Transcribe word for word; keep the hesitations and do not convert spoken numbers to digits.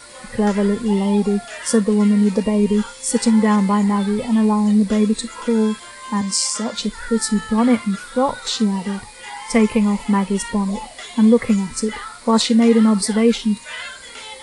"Clever little lady," said the woman with the baby, sitting down by Maggie and allowing the baby to crawl. "And such a pretty bonnet and frock," she added, taking off Maggie's bonnet and looking at it while she made an observation.